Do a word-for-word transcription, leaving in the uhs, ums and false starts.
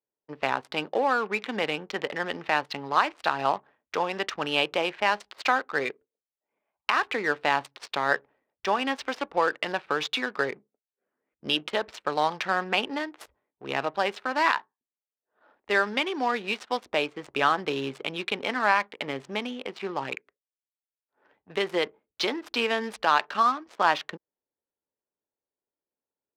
fasting or recommitting to the intermittent fasting lifestyle, join the twenty-eight day Fast Start group. After your Fast Start, join us for support in the First Year group. Need tips for long-term maintenance? We have a place for that. There are many more useful spaces beyond these, and you can interact in as many as you like. Visit jen stevens dot com slash